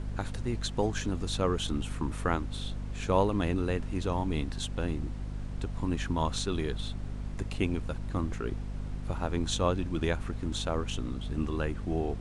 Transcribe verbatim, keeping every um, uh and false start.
After the expulsion of the Saracens from France, Charlemagne led his army into Spain to punish Marsilius, the king of that country, for having sided with the African Saracens in the late war.